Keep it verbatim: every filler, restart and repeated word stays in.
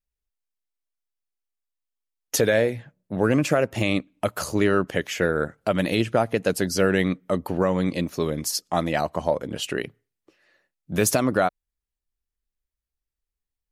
Today, we're going to try to paint a clearer picture of an age bracket that's exerting a growing influence on the alcohol industry. This demographic